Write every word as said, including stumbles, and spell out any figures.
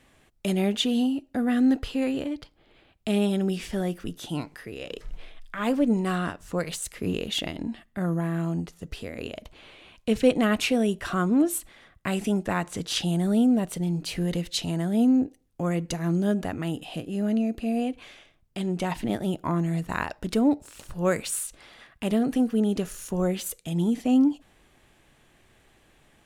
energy around the period and we feel like we can't create. I would not force creation around the period. If it naturally comes, I think that's a channeling, that's an intuitive channeling or a download that might hit you on your period, and definitely honor that. But don't force. I don't think we need to force anything.